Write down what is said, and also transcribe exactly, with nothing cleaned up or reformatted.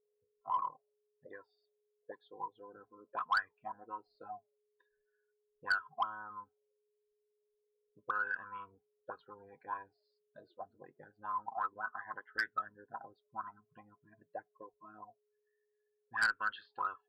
uh, I guess, pixels or whatever that my camera does, so, yeah, um, but, I mean, that's really it, guys. I just wanted to let you guys know. I went, I had a trade binder that I was planning on putting up. I had a deck profile. I had a bunch of stuff,